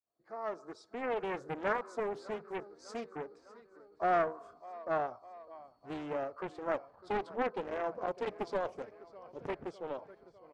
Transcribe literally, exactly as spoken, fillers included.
Because the Spirit is the not-so-secret secret of uh, the uh, Christian life. So it's working. I'll, I'll take this off then. I'll take this one off.